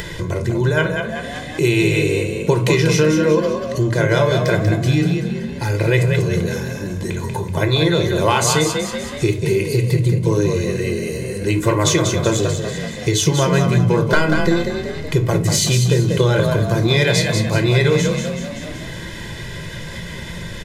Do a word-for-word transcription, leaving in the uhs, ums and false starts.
en particular, eh, porque ellos son los encargados de transmitir al resto de, la, de los compañeros de la base este, este tipo de, de, de información. Entonces es sumamente importante que participen todas las compañeras y compañeros